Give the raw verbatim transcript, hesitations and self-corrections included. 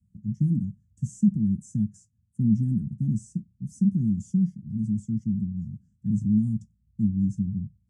agenda to separate sex from gender. But that is si simply an assertion. That is an assertion of the will. That is not a reasonable